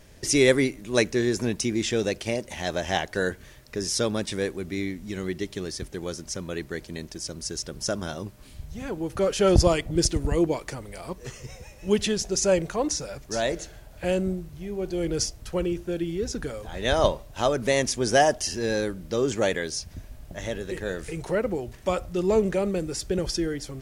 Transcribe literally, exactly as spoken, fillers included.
See, every like there isn't a T V show that can't have a hacker, because so much of it would be, you know, ridiculous if there wasn't somebody breaking into some system somehow. Yeah, we've got shows like Mister Robot coming up, which is the same concept. Right. And you were doing this twenty, thirty years ago. I know. How advanced was that, uh, those writers ahead of the curve? Incredible. But The Lone Gunmen, the spin-off series from